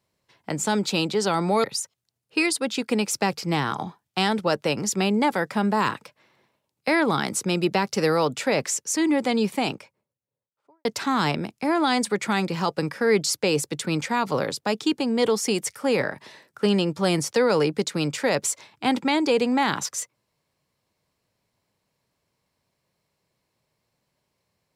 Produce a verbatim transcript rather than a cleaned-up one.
And some changes are more. Here's what you can expect now, and what things may never come back. Airlines may be back to their old tricks sooner than you think. For a time, airlines were trying to help encourage space between travelers by keeping middle seats clear, cleaning planes thoroughly between trips, and mandating masks.